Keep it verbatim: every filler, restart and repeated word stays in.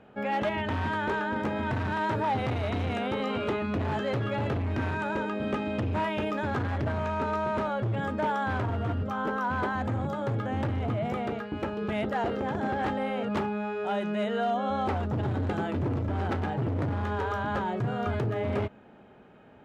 करना है प्यार करना कहना लोग दा वफारो दे मेरा ख्याल और दिलों का